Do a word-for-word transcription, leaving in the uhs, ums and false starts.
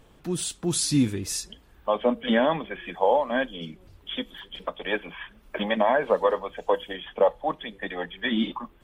possíveis. Nós ampliamos esse rol, né, de tipos de naturezas criminais. Agora você pode registrar furto interior de veículo,